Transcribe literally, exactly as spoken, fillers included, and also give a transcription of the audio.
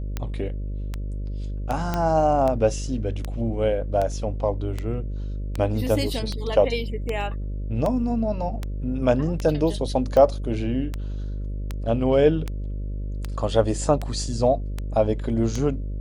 Ok. Ah, bah si, bah du coup, ouais, bah si on parle de jeux, ma Je sais, Nintendo tu vas me dire la soixante-quatre. Play G T A. Non, non, non, non. Ma Ah, tu vas me Nintendo dire. soixante-quatre que j'ai eu à Noël quand j'avais cinq ou six ans, avec le jeu